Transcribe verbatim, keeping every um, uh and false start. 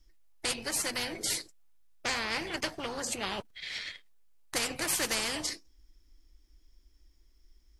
Take the syringe and with a closed mouth. Take the syringe